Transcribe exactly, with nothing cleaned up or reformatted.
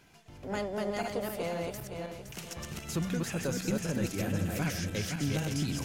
Mein, mein Netto Felix. Zum Glück hat das Internet ja einen waschechten Latino.